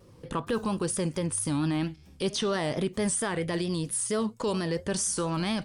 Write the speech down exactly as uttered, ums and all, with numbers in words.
proprio con questa intenzione, e cioè ripensare dall'inizio come le persone